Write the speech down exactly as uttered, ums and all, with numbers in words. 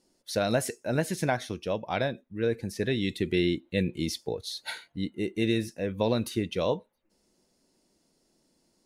So unless unless it's an actual job, I don't really consider you to be in esports. It, it is a volunteer job.